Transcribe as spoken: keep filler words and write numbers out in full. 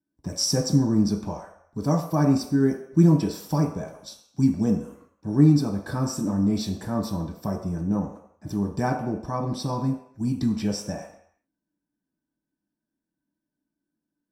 that sets Marines apart. With our fighting spirit, we don't just fight battles, we win them. Marines are the constant our nation counts on to fight the unknown. And through adaptable problem solving, we do just that.